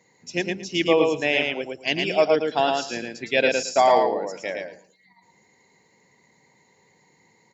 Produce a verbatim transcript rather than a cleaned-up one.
Tim Tebow's name with any other consonant to get a Star Wars character.